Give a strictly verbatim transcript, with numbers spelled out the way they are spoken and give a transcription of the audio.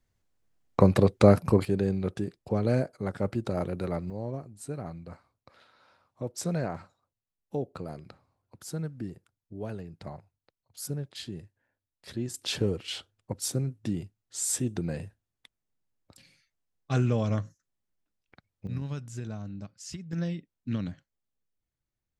Contrattacco chiedendoti qual è la capitale della Nuova Zelanda. Opzione A, Auckland. Opzione B, Wellington. Opzione C, Christchurch. Opzione D, Sydney. Allora, Mm. Nuova Zelanda. Sydney non è.